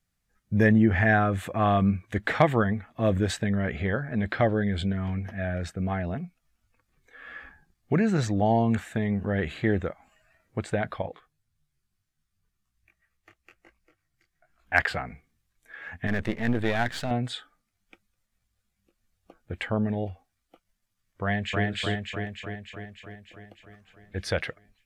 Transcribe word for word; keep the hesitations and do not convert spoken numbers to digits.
Then you have um, the covering of this thing right here, and the covering is known as the myelin. What is this long thing right here, though? What's that called? Axon. And at the end of the axons, the terminal branch, branch, branch, branch, branch, branch, branch, branch, et cetera.